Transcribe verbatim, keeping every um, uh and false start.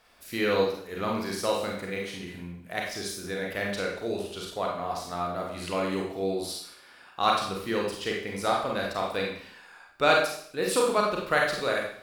field, along with your cell phone connection, you can access the Zenacanta calls, which is quite nice. And I've used a lot of your calls out in the field to check things up and that type of thing. But let's talk about the practical